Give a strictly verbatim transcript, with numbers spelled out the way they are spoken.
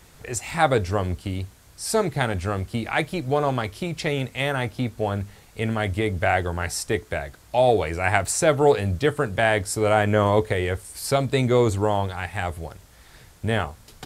is have a drum key, some kind of drum key. I keep one on my keychain and I keep one in my gig bag or my stick bag. Always. I have several in different bags so that I know, okay, if something goes wrong, I have one. Now,